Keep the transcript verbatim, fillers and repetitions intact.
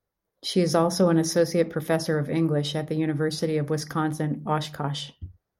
She is also an associate professor of English at the University of Wisconsin-Oshkosh.